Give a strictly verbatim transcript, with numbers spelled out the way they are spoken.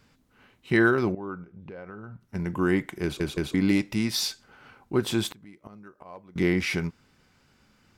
Here, the word debtor in the Greek is, is, is philitis, which is to be under obligation.